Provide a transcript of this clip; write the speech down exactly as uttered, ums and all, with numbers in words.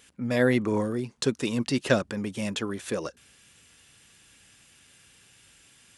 Mary Bowery took the empty cup and began to refill it.